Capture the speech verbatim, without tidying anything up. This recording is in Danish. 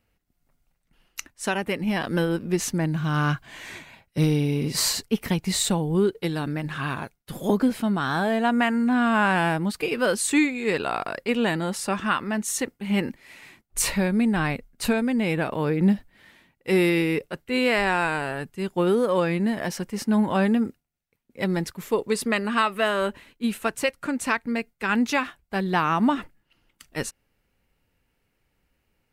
Så er der den her med, hvis man har øh, ikke rigtig sovet, eller man har drukket for meget, eller man har måske været syg, eller et eller andet, så har man simpelthen Terminator-øjne. Øh, og det er, det er røde øjne, altså det er sådan nogle øjne, at man skulle få, hvis man har været i for tæt kontakt med ganja, der larmer. Altså